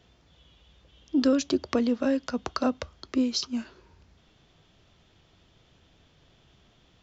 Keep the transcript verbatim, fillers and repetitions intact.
дождик поливай кап кап песня